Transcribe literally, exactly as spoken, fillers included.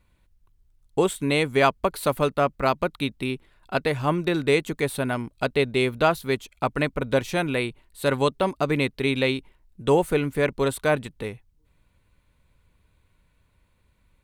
ਉਸ ਨੇ ਵਿਆਪਕ ਸਫ਼ਲਤਾ ਪ੍ਰਾਪਤ ਕੀਤੀ ਅਤੇ ਹਮ ਦਿਲ ਦੇ ਚੁਕੇ ਸਨਮ ਅਤੇ ਦੇਵਦਾਸ ਵਿੱਚ ਆਪਣੇ ਪ੍ਰਦਰਸ਼ਨ ਲਈ ਸਰਵੋਤਮ ਅਭਿਨੇਤਰੀ ਲਈ ਦੋ ਫਿਲਮਫੇਅਰ ਪੁਰਸਕਾਰ ਜਿੱਤੇ।